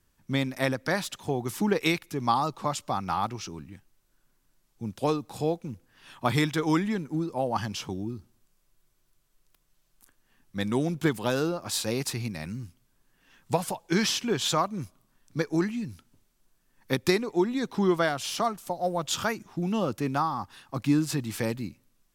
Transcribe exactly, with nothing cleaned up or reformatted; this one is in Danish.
med en alabastkrukke fuld af ægte, meget kostbar nardusolie. Hun brød krukken og hældte olien ud over hans hoved. Men nogen blev vrede og sagde til hinanden: Hvorfor øsle sådan med olien? At denne olie kunne jo være solgt for over tre hundrede denarer og givet til de fattige.